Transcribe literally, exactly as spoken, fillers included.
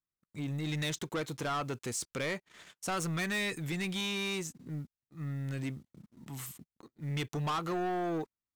или, или нещо, което трябва да те спре. Сега за мен винаги нали, ми е помагало